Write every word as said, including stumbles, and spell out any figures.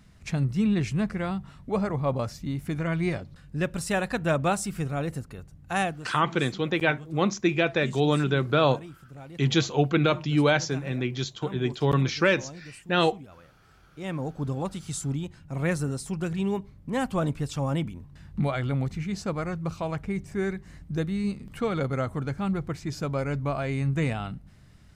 چەندین لێژ نەکرا و هەروەها باسی فیدرالیەت لە پرسیارەکەدا باسی فیدرالیەتت کرد. Confidence when they got once they got that goal under their belt, it just opened up the U S and, and they just tore, they tore them to shreds. Now ئێمە وەکو دەوڵەتێکی سووری ڕێز لە دەستور دەگرین و ناتوانین پێچەوانەی بین. مؤلم وتیشی سەبارەت بە خاڵەکەی تر دەبی تۆ لە براکوردەکان بپرسی سەبارەت بە ئایندەیان.